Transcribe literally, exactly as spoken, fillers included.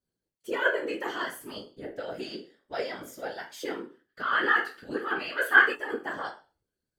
त्यागदितः अस्मि, यतोहि वयं स्वलक्ष्यं कालात् पूर्वमेव साधितवन्तः।